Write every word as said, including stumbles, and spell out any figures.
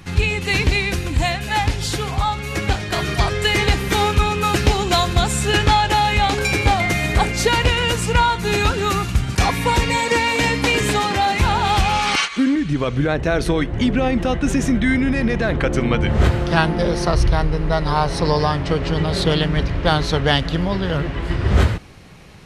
Gidelim hemen şu anda, kapat telefonunu bulamasın arayanda. Açarız radyoyu, kafa nereye biz oraya. Ünlü diva Bülent Ersoy, İbrahim Tatlıses'in düğününe neden katılmadı? Kendi esas kendinden hasıl olan çocuğuna söylemedikten sonra ben kim oluyorum?